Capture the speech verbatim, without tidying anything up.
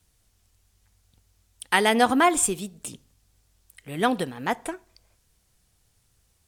À la normale, c'est vite dit. Le lendemain matin,